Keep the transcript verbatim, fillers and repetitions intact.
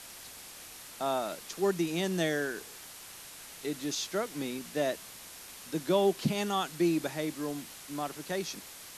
uh, toward the end there, it just struck me that the goal cannot be behavioral modification.